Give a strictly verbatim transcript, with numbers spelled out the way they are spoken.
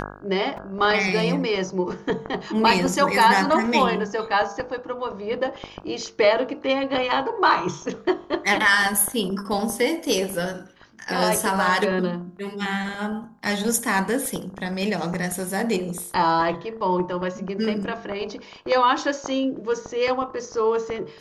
né? Mais é. ganho mesmo. Mas mesmo, no seu caso exatamente. Não foi. No seu caso você foi promovida e espero que tenha ganhado mais. Ah, sim, com certeza. Ai, o salário deu uma ajustada, assim, para melhor, graças a Deus. Ai, que bom. Então vai seguindo sempre para frente. E eu acho assim, você é uma pessoa assim,